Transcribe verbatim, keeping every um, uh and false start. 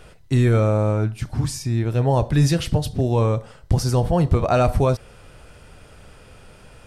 Et euh, du coup, c'est vraiment un plaisir, je pense, pour, euh, pour ces enfants. Ils peuvent à la fois